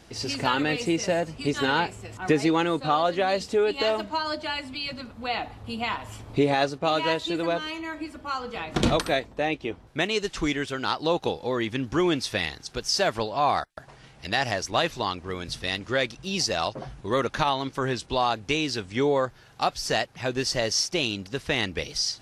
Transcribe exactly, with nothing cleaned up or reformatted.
Racist He's comments, he said? He's, He's not? not? Does right? he want to apologize so to it, he though? He has apologized via the web. He has. He has apologized he has, through the web? He's a minor. He's apologized. Okay, thank you. Many of the tweeters are not local or even Bruins fans, but several are. And that has lifelong Bruins fan Greg Ezel, who wrote a column for his blog Days of Yore, upset how this has stained the fan base.